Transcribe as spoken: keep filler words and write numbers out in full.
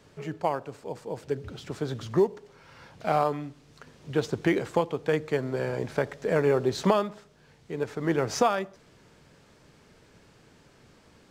part of, of, of the astrophysics group. Um, just a, a photo taken, uh, in fact, earlier this month in a familiar site.